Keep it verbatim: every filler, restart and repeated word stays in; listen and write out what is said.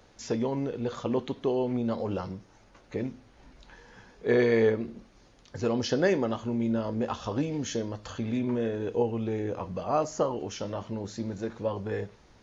ניסיון לחלות אותו מן העולם, כן? זה לא משנה אם אנחנו מן המאחרים שמתחילים אור ל-ארבע עשרה, או שאנחנו עושים את זה כבר